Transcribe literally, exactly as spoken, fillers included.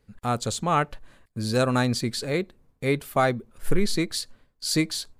at sa Smart zero nine six eight, eight five three six, six